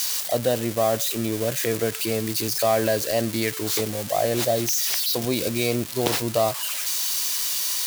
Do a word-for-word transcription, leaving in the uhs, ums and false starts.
other rewards in your favorite game, which is called as N B A two K Mobile, guys. So we again go to the